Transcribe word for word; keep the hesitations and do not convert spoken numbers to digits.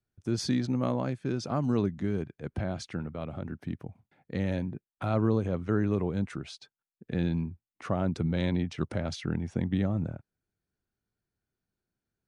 this season of my life is I'm really good at pastoring about one hundred people. And I really have very little interest in trying to manage or pastor anything beyond that.